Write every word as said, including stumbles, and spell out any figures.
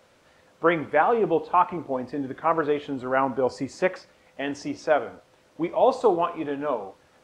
bring valuable talking points into the conversations around Bill C six and C seven. We also want you to know